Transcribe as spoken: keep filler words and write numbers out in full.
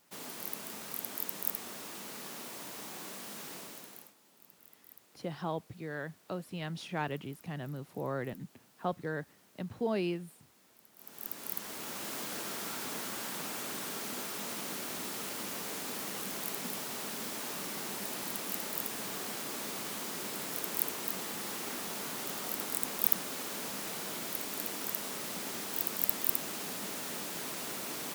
to help your O C M strategies kind of move forward and help your employees